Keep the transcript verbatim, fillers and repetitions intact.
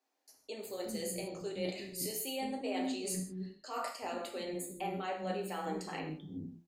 influences included Siouxsie and the Banshees, Cocteau Twins, and My Bloody Valentine.